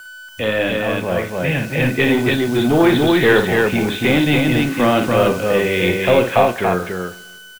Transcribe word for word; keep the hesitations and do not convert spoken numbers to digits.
And I was like, man, man. And, and, it was, the noise was terrible. He was standing in front of a helicopter